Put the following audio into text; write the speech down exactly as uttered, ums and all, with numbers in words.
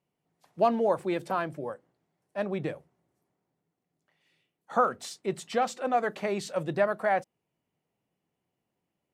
One more if we have time for it, and we do. Hertz, it's just another case of the Democrats